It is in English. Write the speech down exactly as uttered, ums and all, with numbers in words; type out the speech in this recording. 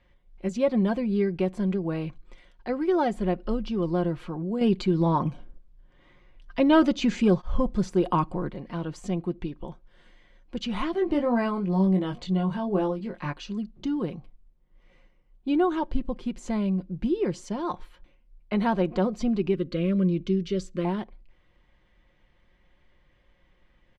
As yet another year gets underway, I realize that I've owed you a letter for way too long. I know that you feel hopelessly awkward and out of sync with people, but you haven't been around long enough to know how well you're actually doing. You know how people keep saying, be yourself, and how they don't seem to give a damn when you do just that?